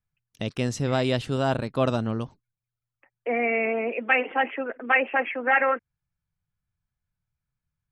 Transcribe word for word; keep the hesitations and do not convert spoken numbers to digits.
E quen se vai axudar, recórdanolo. Eh, vais, a axudar, vais a axudar os